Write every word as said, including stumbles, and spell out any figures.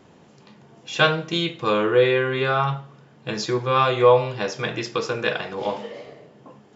Shanti Pereira and Silvia Yong has met this person that I know of